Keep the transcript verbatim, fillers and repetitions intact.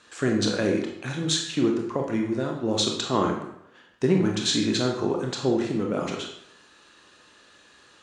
Friends eight. Adam secured the property without loss of time. Then he went to see his uncle and told him about it.